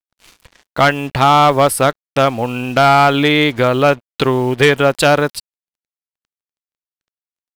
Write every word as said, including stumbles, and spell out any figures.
कंठावसक्तमुंडाली गलद्रुधिरचर्च